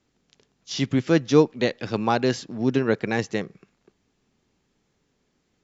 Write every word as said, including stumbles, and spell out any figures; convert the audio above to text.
she prefer joke that her mothers wouldn't recognise them